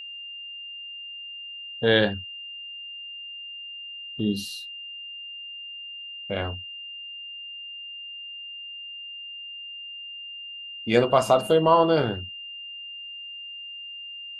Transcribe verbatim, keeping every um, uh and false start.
É, isso. É. E ano passado foi mal, né?